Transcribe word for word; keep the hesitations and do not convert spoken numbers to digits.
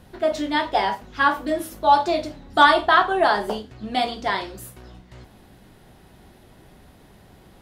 Katrina Kaif have been spotted by paparazzi many times.